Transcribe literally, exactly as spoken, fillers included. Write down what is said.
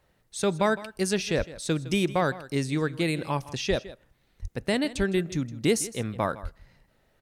So bark is a ship, so debark is you are getting off the ship. But then it turned into disembark.